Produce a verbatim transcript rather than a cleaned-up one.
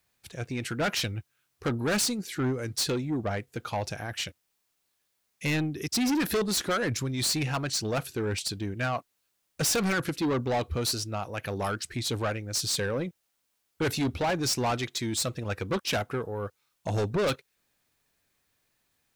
at the introduction, progressing through until you write the call to action. And it's easy to feel discouraged when you see how much left there is to do. Now, a seven hundred fifty word blog post is not like a large piece of writing necessarily, but if you apply this logic to something like a book chapter or a whole book,